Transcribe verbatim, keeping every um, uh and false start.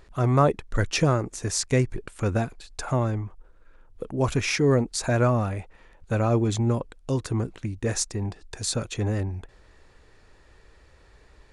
I might perchance escape it for that time, but what assurance had I that I was not ultimately destined to such an end?